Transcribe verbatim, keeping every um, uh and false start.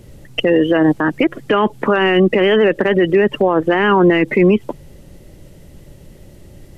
que Jonathan Pitre. Donc, pour une période de près de deux à trois ans, on a un peu mis